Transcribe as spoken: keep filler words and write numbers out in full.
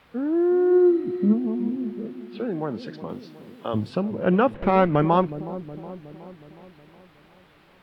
Mm, certainly more than six months. Um, some enough time. My mom.